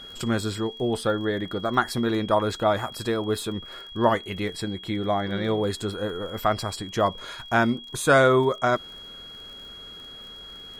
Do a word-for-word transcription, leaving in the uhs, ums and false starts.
customers is also really good. That Maximilian Dollars guy had to deal with some right idiots in the queue line, and he always does a, a fantastic job. Um, so... Uh,